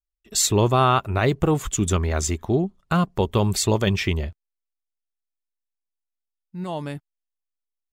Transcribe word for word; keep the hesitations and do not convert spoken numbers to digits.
Slová najprv v cudzom jazyku a potom v slovenčine. Nome.